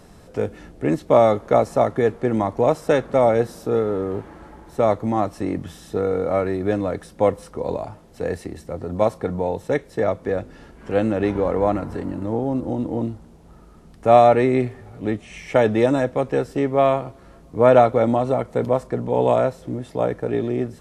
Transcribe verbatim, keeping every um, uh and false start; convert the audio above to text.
Principā, kā sāku iet pirmā klasē, tā es sāku mācības arī vienlaikus sporta skolā Cēsīs. Tātad basketbola sekcijā pie trenera Igora Vanadziņa. Nu, un, un, un tā arī līdz šai dienai patiesībā vairāk vai mazāk tai basketbolā esmu visu laiku arī līdzi.